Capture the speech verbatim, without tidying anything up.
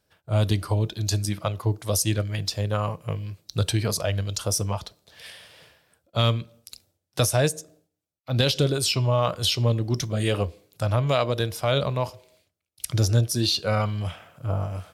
äh, den Code intensiv anguckt, was jeder Maintainer ähm, natürlich aus eigenem Interesse macht. Ähm, das heißt, an der Stelle ist schon mal, ist schon mal eine gute Barriere. Dann haben wir aber den Fall auch noch, das nennt sich ähm, äh,